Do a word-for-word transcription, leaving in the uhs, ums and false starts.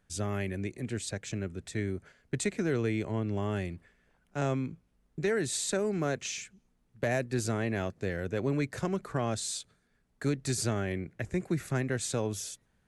design and the intersection of the two, particularly online. Um, there is so much bad design out there that when we come across good design, I think we find ourselves